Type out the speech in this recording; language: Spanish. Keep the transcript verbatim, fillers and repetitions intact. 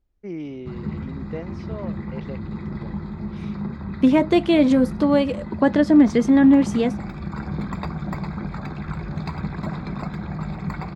y intenso eléctrico. Fíjate que yo estuve cuatro semestres en la universidad